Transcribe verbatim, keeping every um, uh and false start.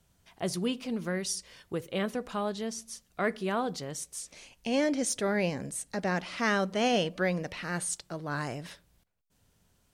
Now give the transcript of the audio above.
As we converse with anthropologists, archaeologists, and historians about how they bring the past alive.